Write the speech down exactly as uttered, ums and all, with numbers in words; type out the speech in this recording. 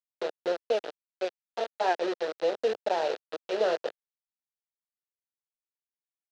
Não tem trabalho, não tem praia, não tem nada.